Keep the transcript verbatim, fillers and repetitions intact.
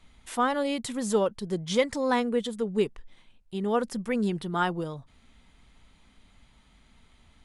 finally to resort to the gentle language of the whip in order to bring him to my will.